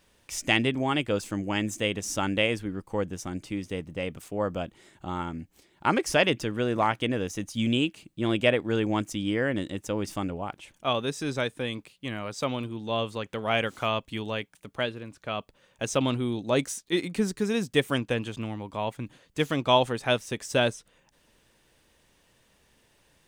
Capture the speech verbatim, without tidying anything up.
extended one. It goes from Wednesday to Sunday as we record this on Tuesday the day before. But um, I'm excited to really lock into this. It's unique. You only get it really once a year, and it's always fun to watch. Oh, this is, I think, you know, as someone who loves like the Ryder Cup, you like the President's Cup, as someone who likes, because because it is different than just normal golf, and different golfers have success